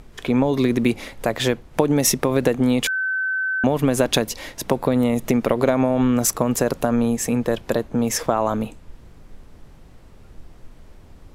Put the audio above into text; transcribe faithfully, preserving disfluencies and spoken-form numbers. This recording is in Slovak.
modlitby, takže poďme si povedať niečo. Môžeme začať spokojne tým programom, s koncertami, s interpretmi, s chválami.